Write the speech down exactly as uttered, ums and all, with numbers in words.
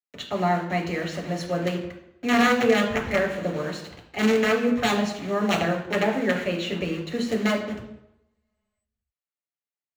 "Alarmed, my dear," said Miss Woodley. "You know we are prepared for the worst, and you know you promised your mother, whatever your fate should be, to submit